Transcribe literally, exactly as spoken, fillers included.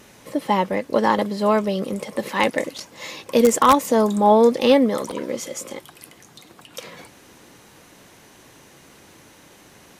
the fabric without absorbing into the fibers. It is also mold and mildew resistant.